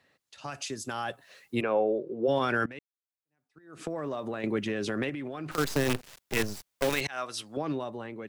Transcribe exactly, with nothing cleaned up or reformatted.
touch is not, you know, one, or maybe three or four love languages, or maybe one person is only has one love language.